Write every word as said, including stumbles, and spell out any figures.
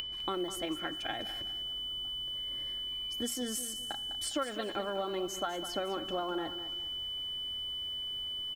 on the same hard drive. So this is sort of an overwhelming slide, so I won't dwell on it.